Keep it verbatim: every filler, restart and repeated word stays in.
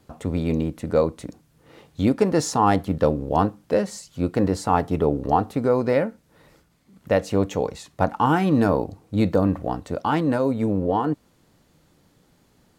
to you need to go to. You can decide you don't want this. You can decide you don't want to go there. That's your choice. But I know you don't want to. I know you want